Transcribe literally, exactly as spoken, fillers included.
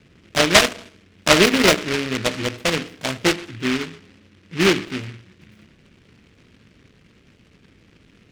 I like, I really like reading about your college. I hope they will too.